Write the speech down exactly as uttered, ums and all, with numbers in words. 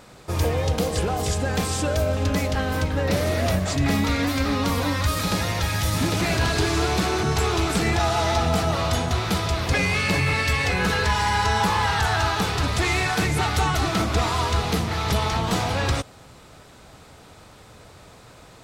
Almost lost and suddenly I met you. Can I lose it all? Feel alive. The feelings I thought were gone.